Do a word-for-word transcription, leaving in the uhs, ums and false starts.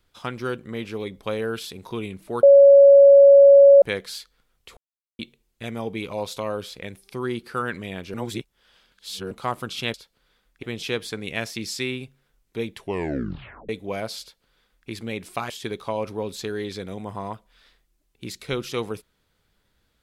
one hundred major league players, including fourteen picks, twenty M L B All-Stars, and three current managers. Conference championships in the S E C, Big twelve, Big West. He's made five to the College World Series in Omaha. He's coached over